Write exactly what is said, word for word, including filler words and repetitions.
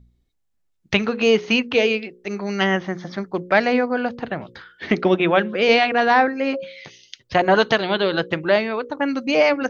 Tengo que decir que hay- tengo una sensación culpable yo con los terremotos. Como que igual es agradable. O sea, no los terremotos, los temblores. A mí me gusta cuando tiembla,